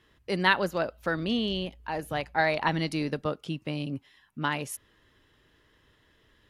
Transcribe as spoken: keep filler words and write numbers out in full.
and that was what, for me, I was like, all right, I'm going to do the bookkeeping, my